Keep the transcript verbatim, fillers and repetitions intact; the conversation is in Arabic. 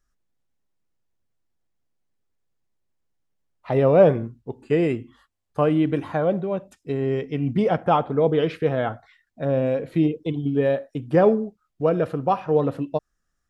حيوان، اوكي. طيب الحيوان دوت آه، البيئة بتاعته اللي هو بيعيش فيها يعني آه، في ال- الجو، ولا في البحر، ولا في الأرض؟